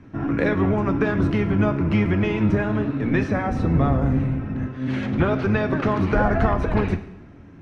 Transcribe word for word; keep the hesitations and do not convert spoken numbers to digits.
But every one of them is giving up and giving in. Tell me, in this house of mine, nothing ever comes without a consequence.